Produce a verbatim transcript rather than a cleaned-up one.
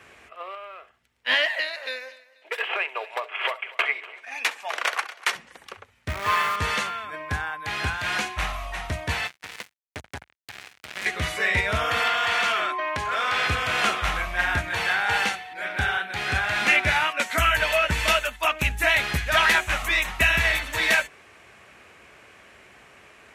Uh, this ain't no motherfucking Peter. That is phone. Nah, nah, nah. They gon' say, uh, uh, nah, nah, nah, nah, nah, nah. Nigga, I'm the colonel of the motherfucking tank. Y'all have the big things, we have.